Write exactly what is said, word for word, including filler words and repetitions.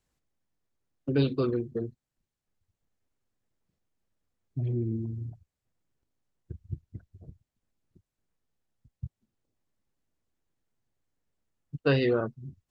बिल्कुल बिल्कुल। हम्म। सही बात है।